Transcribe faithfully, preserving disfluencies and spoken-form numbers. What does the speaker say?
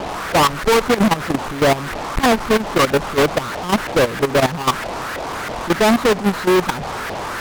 广播电台主持人，派出所的所长阿水，对不对哈？服装设计师把